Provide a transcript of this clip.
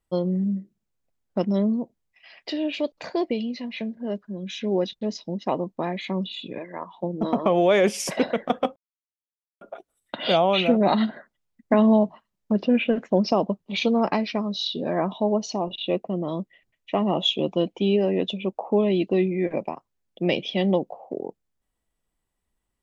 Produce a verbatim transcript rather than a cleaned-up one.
嗯，可能就是说特别印象深刻的，可能是我这个从小都不爱上学，然后呢，我也是。然后呢？是吧？然后我就是从小都不是那么爱上学，然后我小学可能上小学的第一个月就是哭了一个月吧，每天都哭。